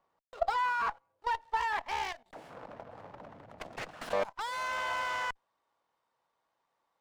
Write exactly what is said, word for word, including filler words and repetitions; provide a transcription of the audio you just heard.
Ah! With their heads!